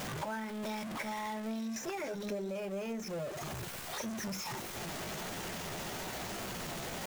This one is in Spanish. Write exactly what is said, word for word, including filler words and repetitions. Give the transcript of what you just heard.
Cuando acabes de leer eso, ¿qué cosa?